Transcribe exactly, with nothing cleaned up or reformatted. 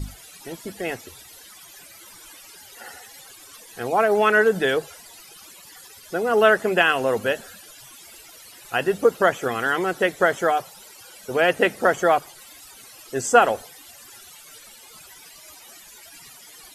Fancy, fancy. And what I want her to do is I'm going to let her come down a little bit. I did put pressure on her. I'm going to take pressure off. The way I take pressure off is subtle.